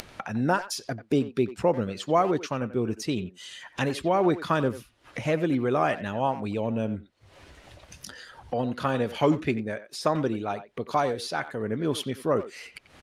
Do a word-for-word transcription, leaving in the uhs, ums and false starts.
And that's a big, big problem. It's why we're trying to build a team. And it's why we're kind of heavily reliant now, aren't we, on um, on kind of hoping that somebody like Bukayo Saka and Emil Smith-Rowe